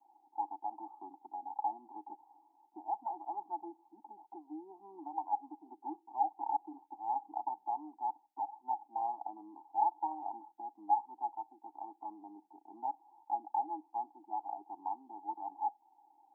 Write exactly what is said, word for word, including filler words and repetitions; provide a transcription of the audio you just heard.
Großer Dankeschön für deine Eindrücke. Ja, erstmal ist alles natürlich friedlich gewesen, wenn man auch ein bisschen Geduld brauchte auf den Straßen, aber dann gab es doch nochmal einen Vorfall. Am späten Nachmittag hat sich das alles dann nämlich geändert. Ein einundzwanzig Jahre alter Mann, der wurde am Haupt